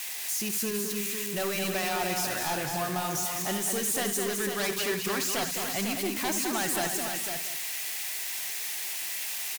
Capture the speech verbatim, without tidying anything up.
Seafood, no antibiotics or added hormones, and as Liz said, delivered right to your doorstep, and you can customize that.